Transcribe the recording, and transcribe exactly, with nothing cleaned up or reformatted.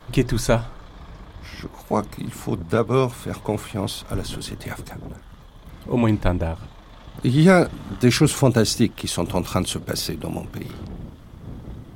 Qu'est tout ça ? Je crois qu'il faut d'abord faire confiance à la société afghane. Homo intendar. Il y a des choses fantastiques qui sont en train de se passer dans mon pays.